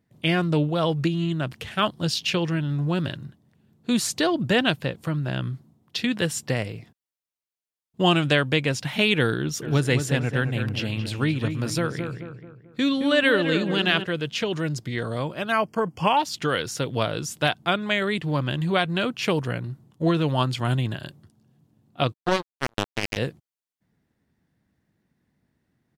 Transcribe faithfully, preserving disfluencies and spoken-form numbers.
and the well-being of countless children and women who still benefit from them to this day. One of their biggest haters was a senator named James Reed of Missouri, who literally went after the Children's Bureau and how preposterous it was that unmarried women who had no children were the ones running it. A quote from it,